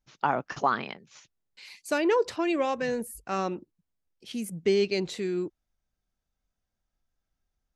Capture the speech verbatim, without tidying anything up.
our clients. So I know Tony Robbins, um, he's big into